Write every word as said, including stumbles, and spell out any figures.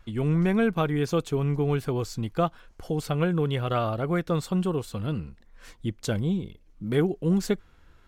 용맹을 발휘해서 전공을 세웠으니까 포상을 논의하라라고 했던 선조로서는 입장이 매우 옹색